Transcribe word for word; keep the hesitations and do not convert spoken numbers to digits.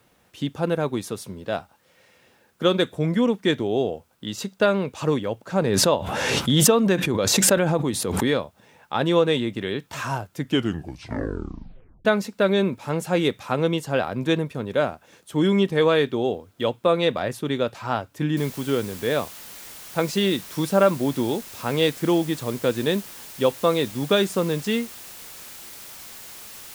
비판을 하고 있었습니다. 그런데 공교롭게도 이 식당 바로 옆 칸에서 이 전 대표가 식사를 하고 있었고요. 안 의원의 얘기를 다 듣게 된 거죠. 해당 식당은 방 사이에 방음이 잘 안 되는 편이라 조용히 대화해도 옆방의 말소리가 다 들리는 구조였는데요. 당시 두 사람 모두 방에 들어오기 전까지는 옆방에 누가 있었는지